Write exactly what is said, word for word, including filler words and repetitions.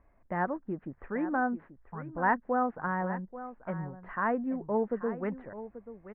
That'll give you three That'll months you three on months Blackwell's Island Blackwell's and will tide you over the winter. Over the winter.